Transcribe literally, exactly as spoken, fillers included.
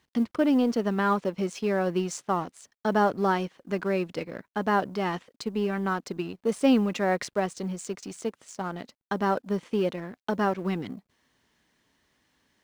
and putting into the mouth of his hero these thoughts about life, the gravedigger, about death, to be or not to be, the same which are expressed in his sixty-sixth sonnet, about the theatre, about women.